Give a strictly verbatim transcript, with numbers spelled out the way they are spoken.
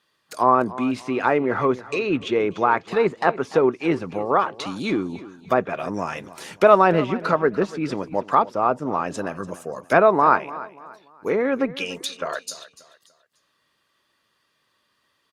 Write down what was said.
On B C, I am your host, A J Black. Today's episode is brought to you by BetOnline. BetOnline has you covered this season with more props, odds, and lines than ever before. BetOnline, where the game starts.